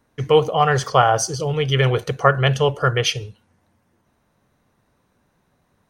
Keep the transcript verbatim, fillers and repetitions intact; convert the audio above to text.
to both honors class is only given with departmental permission.